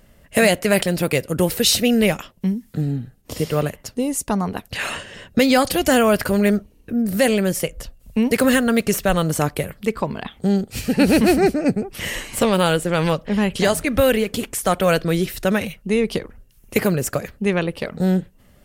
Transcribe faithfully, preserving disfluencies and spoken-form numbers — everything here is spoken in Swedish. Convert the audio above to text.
Jag vet, det är verkligen tråkigt. Och då försvinner jag. Mm. Mm, det är dåligt. Det är spännande. Men jag tror att det här året kommer bli väldigt mysigt. Mm. Det kommer hända mycket spännande saker. Det kommer det. Mm. Som man har att se fram emot. Verkligen. Jag ska börja kickstarta året med att gifta mig. Det är ju kul. Det kommer bli skoj. Det är väldigt kul. Mm.